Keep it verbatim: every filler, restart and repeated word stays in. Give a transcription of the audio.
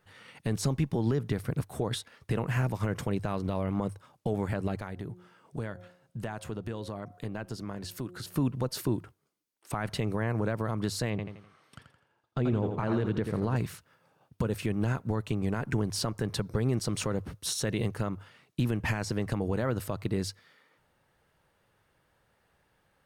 And some people live different. Of course, they don't have one hundred twenty thousand dollars a month overhead like I do, where that's where the bills are. And that doesn't mind is food. Because food, what's food? Five, ten grand, whatever. I'm just saying, uh, you know, I live a different life. But if you're not working, you're not doing something to bring in some sort of steady income, even passive income or whatever the fuck it is,